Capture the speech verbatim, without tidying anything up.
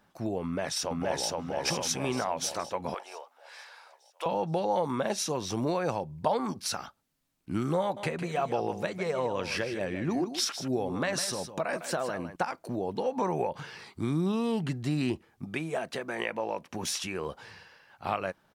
Kô meso, meso, meso, čo si mi na ostatok hodil? To bolo meso z môjho bonca. No keby ja bol vedel, že je ľudskú meso predsa len takú dobrú, nikdy by ja tebe nebol odpustil. Ale